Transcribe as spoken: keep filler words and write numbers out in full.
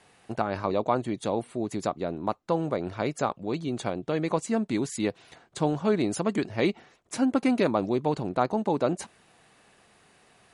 大校友關注組副召集人麥東榮喺集會現場對美國之音表示，從去年十一月起，親北京嘅文匯報同大公報等